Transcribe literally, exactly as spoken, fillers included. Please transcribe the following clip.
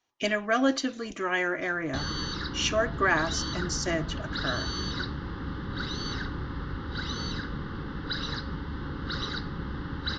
In a relatively drier area, short grass and sedge occur.